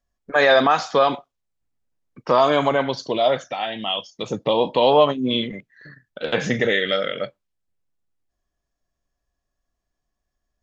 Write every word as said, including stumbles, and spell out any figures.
No, y además toda, toda mi memoria muscular está en mouse. Entonces todo, todo mi... Es increíble, de verdad.